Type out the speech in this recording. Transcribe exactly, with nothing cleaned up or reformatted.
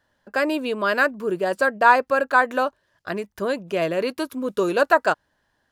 ग्राहकांनी विमानांत भुरग्याचो डायपर काडलो आनी थंय गॅलरींतूच मुतयलो ताका.